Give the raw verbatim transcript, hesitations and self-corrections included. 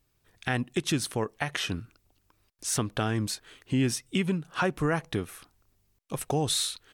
and itches for action. Sometimes he is even hyperactive. Of course,